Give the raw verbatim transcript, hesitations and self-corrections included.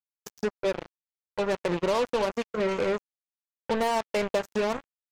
súper peligroso o así, que es una tentación